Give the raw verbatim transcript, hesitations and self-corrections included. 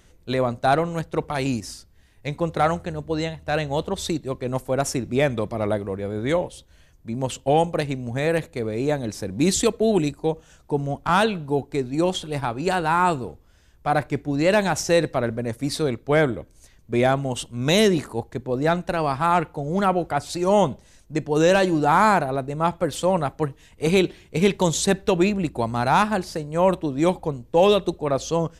levantaron nuestro país, encontraron que no podían estar en otro sitio que no fuera sirviendo para la gloria de Dios. Vimos hombres y mujeres que veían el servicio público como algo que Dios les había dado para que pudieran hacer para el beneficio del pueblo. Veamos médicos que podían trabajar con una vocación de poder ayudar a las demás personas. Es el, es el concepto bíblico. Amarás al Señor tu Dios con todo tu corazón,